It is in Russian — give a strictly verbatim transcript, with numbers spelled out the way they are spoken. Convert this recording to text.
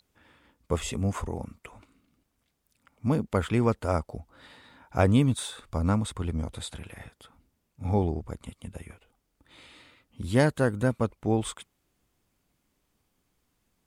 по всему фронту. Мы пошли в атаку, а немец по нам из пулемета стреляет. Голову поднять не дает. Я тогда подполз к